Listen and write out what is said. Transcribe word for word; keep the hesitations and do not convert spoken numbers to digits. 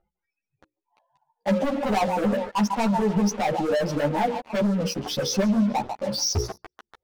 Aquest cràter ha estat desgastat i desgranat per una successió d'impactes.